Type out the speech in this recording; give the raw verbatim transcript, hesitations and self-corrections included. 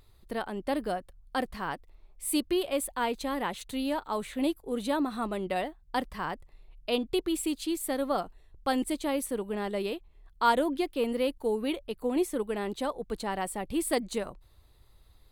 अंतर्गत अर्थात सीपीएसआयच्या राष्ट्रीय औष्णिक ऊर्जा महामंडळ अर्थात एनटीपीसीची सर्व पंचेचाळीस रुग्णालये, आरोग्य केंद्रे कोविड एकोणीस रुग्णांच्या उपचारासाठी सज्ज